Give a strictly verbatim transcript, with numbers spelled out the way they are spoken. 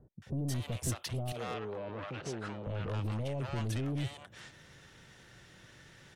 tidningsartiklar och recensioner av originaltrilogin.